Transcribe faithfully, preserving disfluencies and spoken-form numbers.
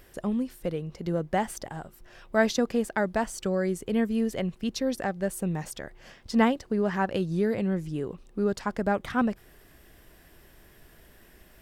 It's only fitting to do a best of, where I showcase our best stories, interviews, and features of the semester. Tonight, we will have a year in review. We will talk about comic